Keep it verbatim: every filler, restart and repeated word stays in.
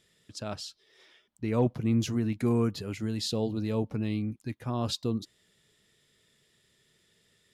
Gravitas. The opening's really good. I was really sold with the opening. The car stunts